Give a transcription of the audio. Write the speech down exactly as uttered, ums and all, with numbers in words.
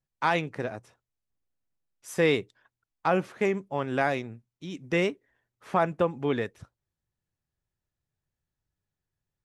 Aincrad. C. Alfheim Online. Y D. Phantom Bullet.